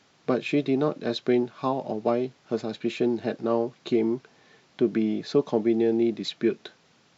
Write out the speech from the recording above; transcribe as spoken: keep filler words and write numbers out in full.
but she did not explain how or why her suspicions had now came to be so conveniently dispelled